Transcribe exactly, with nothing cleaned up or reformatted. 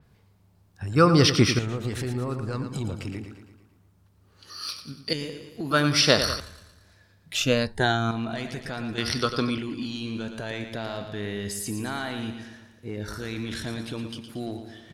היום יש כישלונות יפים מאוד גם עם הכלים. ובהמשך, כשאתה היית כאן ביחידות המילואים ואתה היית בסיני אחרי מלחמת יום כיפור,